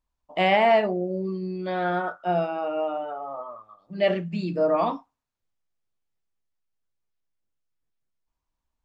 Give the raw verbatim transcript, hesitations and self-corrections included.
È un, eh, un erbivoro?